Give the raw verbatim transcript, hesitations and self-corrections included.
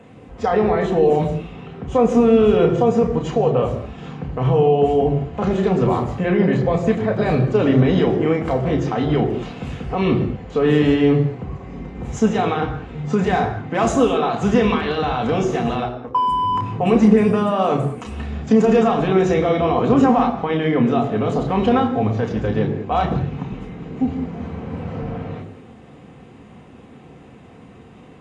家用来说，算是算是不错的。然后大概就这样子吧。Hearing responsive headlamp 这里没有，因为高配才有。嗯，所以试驾吗？试驾，不要试了啦，直接买了啦，不用想了啦。我们今天的新车介绍就这边先告一段落，有什么想法欢迎留言给我们知道，也不要 subscribe 我们 channel， 我们下期再见，拜。